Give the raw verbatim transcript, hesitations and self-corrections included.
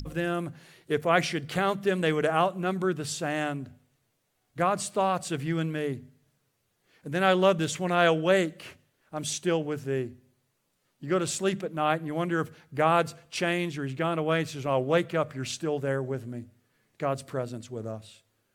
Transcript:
of them. If I should count them, they would outnumber the sand. God's thoughts of you and me. And then I love this. When I awake, I'm still with thee. You go to sleep at night and you wonder if God's changed or He's gone away. He says, I'll wake up, you're still there with me. God's presence with us.